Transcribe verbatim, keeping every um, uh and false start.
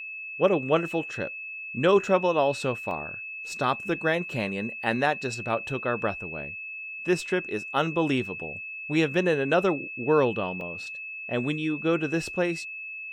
What a wonderful trip. No trouble at all so far. Stopped at the Grand Canyon, and that just about took our breath away. This trip is unbelievable. We have been in another world almost. And when you go to this place,